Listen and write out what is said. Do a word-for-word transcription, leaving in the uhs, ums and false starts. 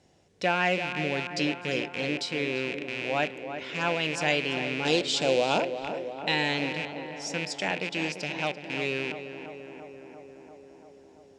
dive more deeply into what, how anxiety might show up and some strategies to help you